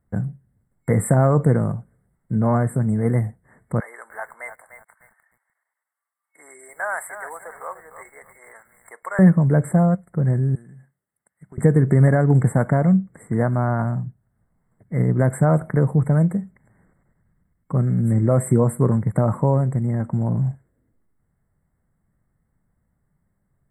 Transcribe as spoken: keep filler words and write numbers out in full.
pesado, pero no a esos niveles por ahí de un black metal. Y nada, si te gusta el rock, yo te diría que, que pruebes con Black Sabbath, con el... Escuchate el primer álbum que sacaron, que se llama eh, Black Sabbath, creo justamente, con el Ozzy Osbourne, que estaba joven, tenía como